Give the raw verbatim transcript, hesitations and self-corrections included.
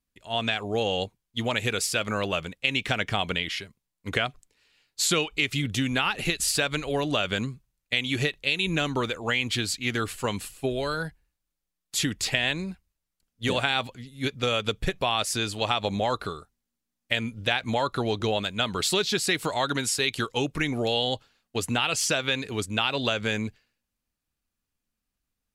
on that roll, you want to hit a seven or eleven, any kind of combination, okay? So if you do not hit seven or eleven, and you hit any number that ranges either from four to ten, you'll yeah. have you, the the pit bosses will have a marker, and that marker will go on that number. So let's just say, for argument's sake, your opening roll was not a seven, it was not eleven.